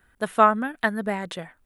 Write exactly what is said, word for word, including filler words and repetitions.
The Farmer and the Badger.